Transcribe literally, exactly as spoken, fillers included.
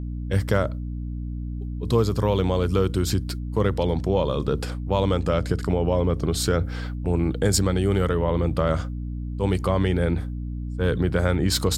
ehkä toiset roolimallit löytyy sitten koripallon puolelta. Et valmentajat, ketkä mä oon valmentanut siellä, mun ensimmäinen juniorivalmentaja Tomi Kaminen, se miten hän iskos